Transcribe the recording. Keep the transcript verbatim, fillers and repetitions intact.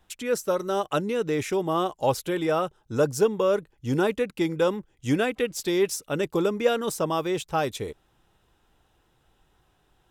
રાષ્ટ્રીય સ્તરના અન્ય દેશોમાં Australia, Luxembourg, United Kingdom, United states અને કોલંબિયાનો સમાવેશ થાય છે.